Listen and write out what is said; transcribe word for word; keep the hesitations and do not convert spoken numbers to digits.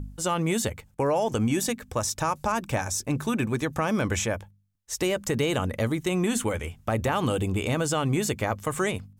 Amazon Music for all the music plus top podcasts included with your Prime membership. Stay up to date on everything newsworthy by downloading the Amazon Music app for free